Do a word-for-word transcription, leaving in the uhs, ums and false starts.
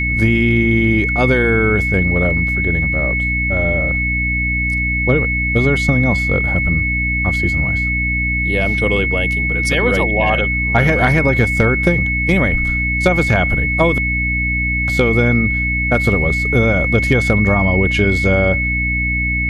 The other thing, what I'm forgetting about, uh, what was there something else that happened off season wise? Yeah, I'm totally blanking, but it's there like was right a lot there. of. I had I had like a third thing. Anyway, stuff is happening. Oh, the, so then that's what it was. Uh, the T S M drama, which is uh,